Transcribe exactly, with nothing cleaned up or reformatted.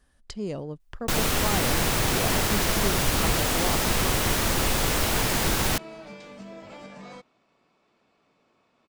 tail of purple fire.